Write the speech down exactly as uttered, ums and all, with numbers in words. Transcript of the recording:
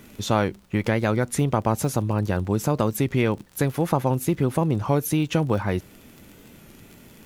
稅，預計有一千八百七十萬人會收到支票。政府發放支票方面開支將會係